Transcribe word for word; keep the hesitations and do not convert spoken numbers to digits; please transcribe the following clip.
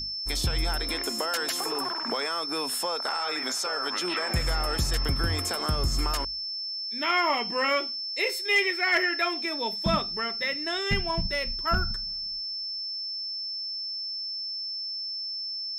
Can show you how to get the birds flu. Boy, I don't give a fuck. I'll even serve a Jew. That nigga out here sipping green, telling us his mom. Nah, bro. It's niggas out here don't give a fuck, bro. If that none want that perk.